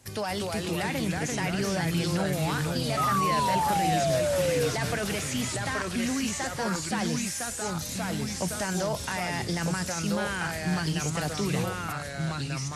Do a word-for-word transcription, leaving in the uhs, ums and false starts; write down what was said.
Actual titular, el empresario Daniel Noboa y la candidata al correísmo, la progresista, la progresista Luisa González, Luisa González, optando a la máxima magistratura.